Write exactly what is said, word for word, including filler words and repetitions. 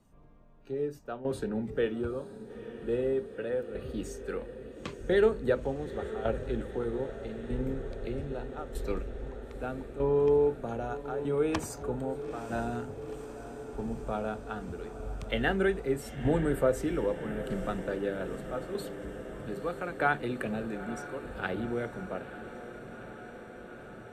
Que estamos en un periodo de preregistro, pero ya podemos bajar el juego en, en la App Store, tanto para iOS como para, como para Android. En Android es muy muy fácil, lo voy a poner aquí en pantalla los pasos. Les voy a dejar acá el canal de Discord, ahí voy a compartir